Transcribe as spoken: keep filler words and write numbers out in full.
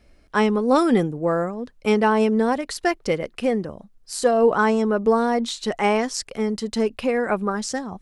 I am alone in the world, and I am not expected at Kendall, so I am obliged to ask and to take care of myself.